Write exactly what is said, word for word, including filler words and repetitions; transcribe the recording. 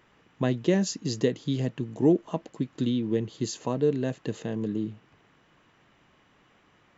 My guess is that he had to grow up quickly when his father left the family